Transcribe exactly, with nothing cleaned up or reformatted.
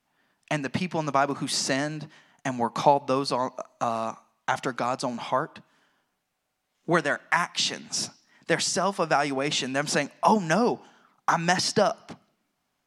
And the people in the Bible who sinned and were called those uh, after God's own heart were their actions, their self-evaluation, them saying, oh no, I messed up.